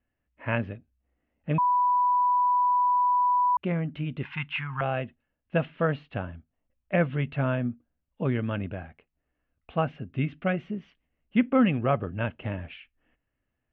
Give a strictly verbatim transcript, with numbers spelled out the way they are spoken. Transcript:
has it. And guaranteed to fit you right the first time, every time, or your money back. Plus, at these prices, you're burning rubber, not cash.